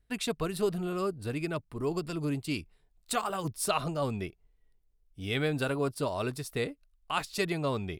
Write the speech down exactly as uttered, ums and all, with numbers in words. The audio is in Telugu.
అంతరిక్ష పరిశోధనలో జరిగిన పురోగతుల గురించి చాలా ఉత్సాహంగా ఉంది! ఏమేం జరగవచ్చో ఆలోచిస్తే ఆశ్చర్యంగా ఉంది.